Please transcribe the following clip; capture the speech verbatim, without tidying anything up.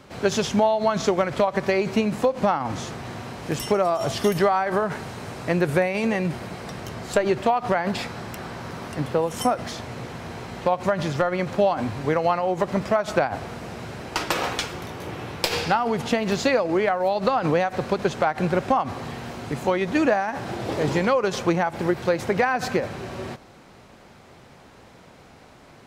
This is a small one, so we're going to talk it to eighteen foot-pounds. Just put a, a screwdriver in the vane and set your torque wrench until it clicks. Torque wrench is very important. We don't want to over-compress that. Now we've changed the seal. We are all done. We have to put this back into the pump. Before you do that, as you notice, we have to replace the gasket.